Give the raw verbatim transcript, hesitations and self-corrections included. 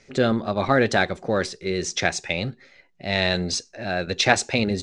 symptom of a heart attack, of course, is chest pain. And uh, the chest pain is